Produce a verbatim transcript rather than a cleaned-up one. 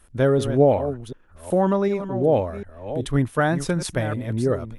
There is war, formerly war, between France and Spain in Europe,